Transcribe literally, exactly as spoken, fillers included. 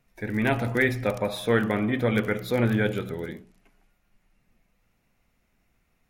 Terminata questa, passò il bandito alle persone dei viaggiatori.